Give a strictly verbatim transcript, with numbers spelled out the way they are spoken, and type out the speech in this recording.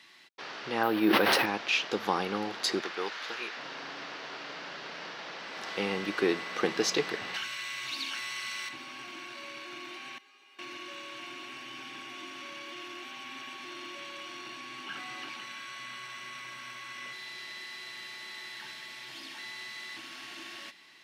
Now you attach the vinyl to the build plate, and you could print the sticker.